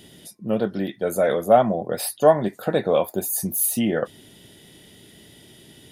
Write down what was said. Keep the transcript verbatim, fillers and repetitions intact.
Notably, Dazai Osamu were strongly critical of the "sincere".